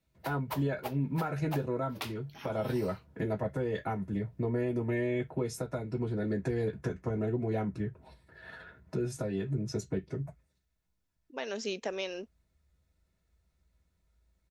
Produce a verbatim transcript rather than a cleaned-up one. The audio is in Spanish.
amplia, un margen de error amplio para arriba, en la parte de amplio. No me, no me cuesta tanto emocionalmente ponerme algo muy amplio. Entonces está bien en ese aspecto. Bueno, sí, también